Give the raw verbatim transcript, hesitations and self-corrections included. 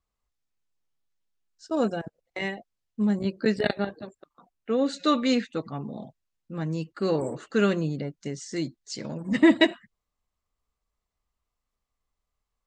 そうだね。まあ、肉じゃがとか、ローストビーフとかも、まあ、肉を袋に入れてスイッチを